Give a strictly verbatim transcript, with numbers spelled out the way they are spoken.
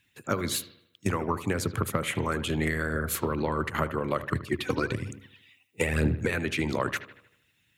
I was, you know, working as a professional engineer for a large hydroelectric utility and managing large